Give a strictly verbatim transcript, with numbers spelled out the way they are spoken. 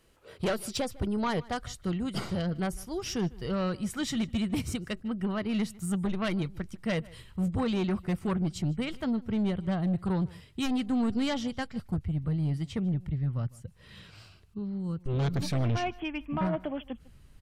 Я вот сейчас понимаю так, что люди-то нас слушают э, и слышали перед этим, как мы говорили, что заболевание протекает в более легкой форме, чем дельта, например, да, омикрон. И они думают, ну я же и так легко переболею, зачем мне прививаться? Вот. Ну, это всего лишь... Понимаете, ведь мало да. того, что